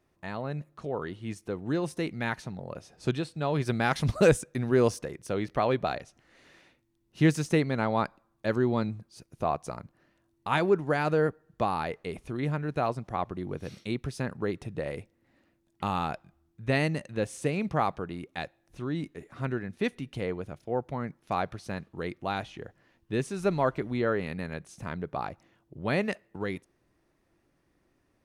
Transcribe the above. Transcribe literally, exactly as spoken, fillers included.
Alan Corey. He's the real estate maximalist. So just know he's a maximalist in real estate. So he's probably biased. Here's the statement I want everyone's thoughts on. I would rather buy a three hundred thousand dollars property with an eight percent rate today uh, than the same property at three hundred fifty K with a four point five percent rate last year. This is the market we are in, and it's time to buy. When rates